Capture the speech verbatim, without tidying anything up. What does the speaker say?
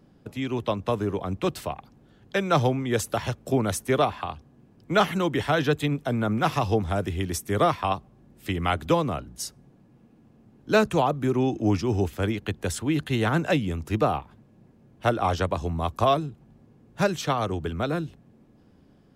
تنتظر أن تدفع. إنهم يستحقون استراحة. نحن بحاجة أن نمنحهم هذه الاستراحة في ماكدونالدز. لا تعبر وجوه فريق التسويق عن أي انطباع. هل أعجبهم ما قال؟ هل شعروا بالملل؟